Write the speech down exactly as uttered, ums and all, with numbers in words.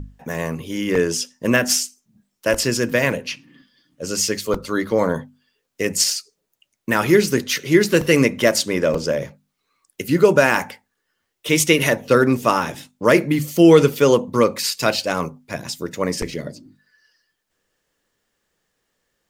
man. He is, and that's that's his advantage as a six foot three corner. It's now here's the here's the thing that gets me though, Zay. If you go back, K-State had third and five right before the Phillip Brooks touchdown pass for twenty-six yards.